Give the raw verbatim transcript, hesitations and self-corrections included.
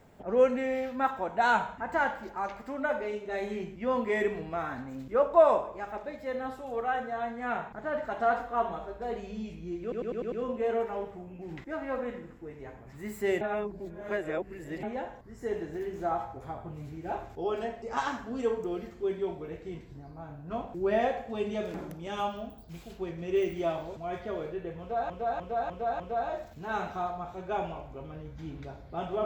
Rondi makoda atati akutuna gaingai yongeri mumani yoko yakapeche na sura nyanya atati katatu kama kagali hili yongero na utunguru yo yo bintu kwendi hapa zise kukaza ukuziriya zise ziliza kuhakunihira one ah wire udoli kwendi yongore kintu nyamani no we kwendi ya myamo nikukwemereri yaho mwacha wedede monda monda monda naka makagama kugamanijinga bantu